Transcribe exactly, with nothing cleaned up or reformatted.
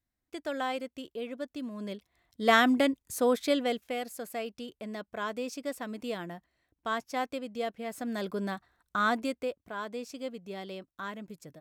ആയിരത്തിതൊള്ളായിരത്തിഎഴുപത്തിമൂന്നിൽ Lampton social welfare society എന്ന പ്രാദേശിക സമിതിയാണ് പാശ്ചാത്യ വിദ്യാഭ്യാസം നൽകുന്ന ആദ്യത്തെ പ്രാദേശിക വിദ്യാലയം ആരംഭിച്ചത്.